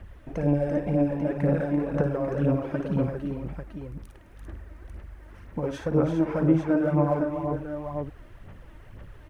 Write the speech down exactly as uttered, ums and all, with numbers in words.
إنك أنت العليم الحكيم. وأشهد أن حبيبنا وعظيمنا